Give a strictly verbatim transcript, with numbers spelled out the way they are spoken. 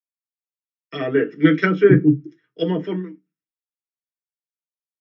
Härligt. Men kanske om man får